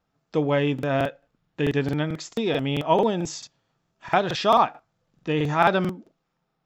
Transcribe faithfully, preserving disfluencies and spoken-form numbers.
the way that they did in N X T. I mean, Owens had a shot. They had him